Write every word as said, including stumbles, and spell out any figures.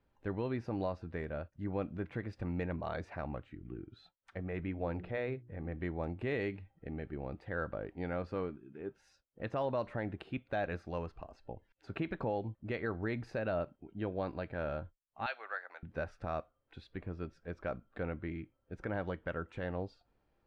There will be some loss of data. You want, the trick is to minimize how much you lose. It may be one K, it may be one gig, it may be one terabyte, you know, so it's it's all about trying to keep that as low as possible. So keep it cold, get your rig set up. You'll want like a, I would recommend a desktop just because it's it's got gonna be, it's gonna have like better channels.